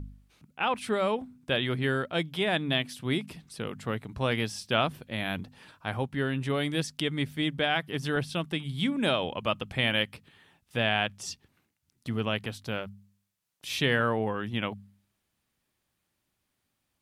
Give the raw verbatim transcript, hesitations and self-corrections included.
outro that you'll hear again next week. So Troy can plug his stuff, and I hope you're enjoying this. Give me feedback. Is there something you know about the Panic that you would like us to share, or, you know,